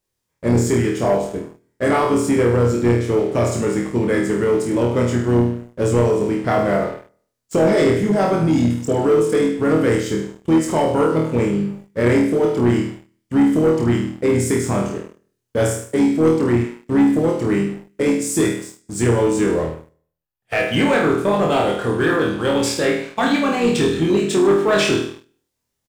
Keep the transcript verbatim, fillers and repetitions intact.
in the city of Charleston. And obviously their residential customers include Exit Realty, Low Country Group, as well as Elite Palmetto. So hey, if you have a need for real estate renovation, please call Bert McQueen at eight four three, three four three, eight six zero zero. That's eight four three, three four three, eight six zero zero. Have you ever thought about a career in real estate? Are you an agent who needs a refresher?